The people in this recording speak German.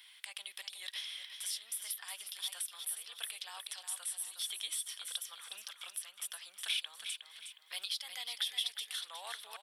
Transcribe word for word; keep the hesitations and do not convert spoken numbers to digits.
gegenüber dir. Das Schlimmste ist eigentlich, dass man selber geglaubt hat, dass es richtig ist, also dass man hundert Prozent dahinter stand. Wann ist denn diesen Geschwistern klar geworden,